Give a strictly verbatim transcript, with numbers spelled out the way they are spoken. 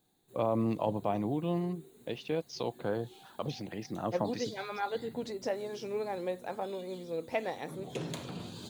Ähm, aber bei Nudeln? Echt jetzt? Okay. Aber ich bin ein Ja Riesenaufwand. gut, Die ich sind, habe mal richtig gute italienische Nudeln gehabt, wenn wir jetzt einfach nur irgendwie so eine Penne essen.